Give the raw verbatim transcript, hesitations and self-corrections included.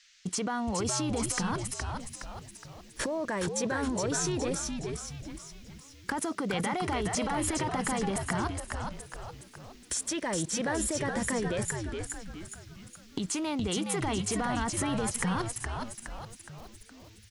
一番おいしいですか？フォーが一番おいしいです。家族で誰が一番背が高いですか？父が一番背が高いです。いちねんでいつが一番暑いですか？